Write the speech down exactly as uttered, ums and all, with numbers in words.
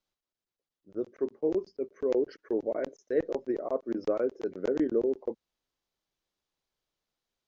The proposed approach provides state-of-the-art results at very low complexity.